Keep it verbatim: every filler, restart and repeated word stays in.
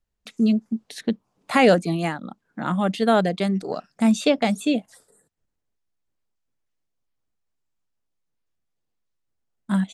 您这个太有经验了，然后知道的真多，感谢感谢啊。